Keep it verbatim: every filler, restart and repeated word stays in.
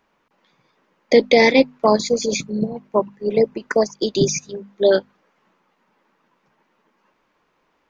The direct process is more popular because it is simpler.